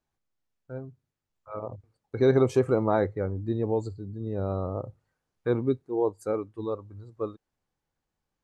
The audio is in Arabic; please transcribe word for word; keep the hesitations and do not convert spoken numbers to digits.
فاهم؟ آه. ده كده كده مش هيفرق معاك، يعني الدنيا باظت، الدنيا خربت، هو سعر الدولار بالنسبة